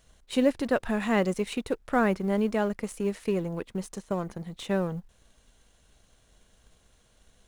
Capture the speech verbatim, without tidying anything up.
She lifted up her head as if she took pride in any delicacy of feeling which Mr. Thornton had shown.